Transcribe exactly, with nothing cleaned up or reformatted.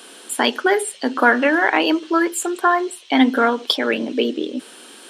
Cyclist, a gardener I employed sometimes, and a girl carrying a baby.